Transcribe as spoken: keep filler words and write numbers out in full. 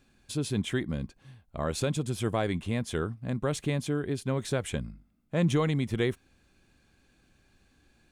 Diagnosis and treatment are essential to surviving cancer, and breast cancer is no exception. And joining me today